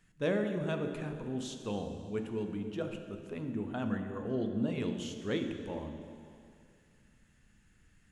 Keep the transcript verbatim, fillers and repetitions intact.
There you have a capital stone, which will be just the thing to hammer your old nails straight upon.